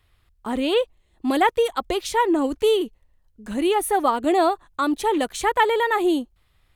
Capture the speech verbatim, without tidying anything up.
अरे, मला ती अपेक्षा नव्हती. घरी असं वागणं आमच्या लक्षात आलेलं नाही.